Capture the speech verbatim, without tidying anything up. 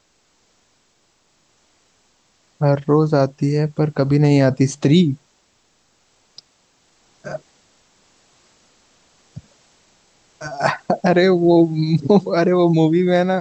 हर रोज आती है पर कभी नहीं आती, स्त्री। अरे वो अरे वो मूवी में है ना,